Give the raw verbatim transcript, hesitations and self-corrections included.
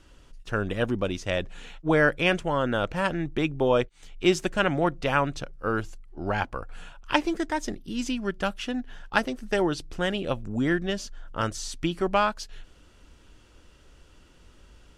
turned everybody's head, where Antoine uh, Patton, Big Boi, is the kind of more down-to-earth rapper. I think that that's an easy reduction. I think that there was plenty of weirdness on Speakerboxxx.